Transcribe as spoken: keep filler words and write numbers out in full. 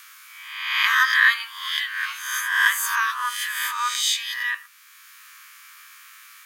eine gute Fahrt für Vorgeschichte.